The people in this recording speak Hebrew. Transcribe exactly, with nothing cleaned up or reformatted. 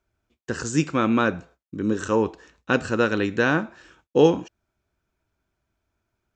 תחזיק מעמד במרכאות עד חדר הלידה, או